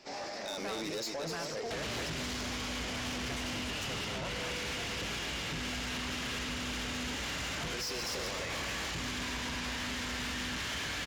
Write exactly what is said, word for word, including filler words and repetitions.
Uh, maybe this one. This is the